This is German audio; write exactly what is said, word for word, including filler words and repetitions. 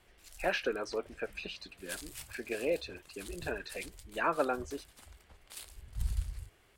Hersteller sollten verpflichtet werden, für Geräte, die am Internet hängen, jahrelang sicher